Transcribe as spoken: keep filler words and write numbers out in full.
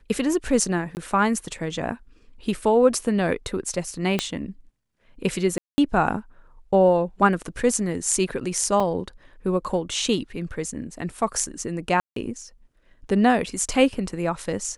If it is a prisoner who finds the treasure, he forwards the note to its destination. If it is a keeper, or one of the prisoners secretly sold, who are called sheep in prisons and foxes in the galleys, the note is taken to the office